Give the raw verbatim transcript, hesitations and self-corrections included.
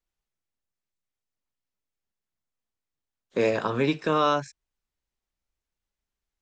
えーアメリカ、